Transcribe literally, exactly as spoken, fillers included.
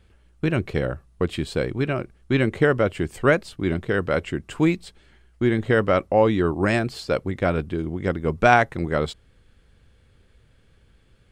We don't care what you say. We don't we don't care about your threats. We don't care about your tweets. We don't care about all your rants that we got to do. We got to go back and we got to